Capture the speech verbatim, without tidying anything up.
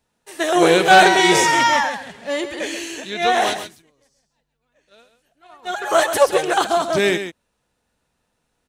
Wherever he is. You don't want to. Don't want to belong. Take.